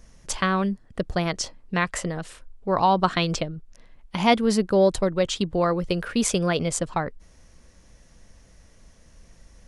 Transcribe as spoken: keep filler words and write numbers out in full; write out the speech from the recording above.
Town, the plant, Maxineff, were all behind him. Ahead was a goal toward which he bore with increasing lightness of heart.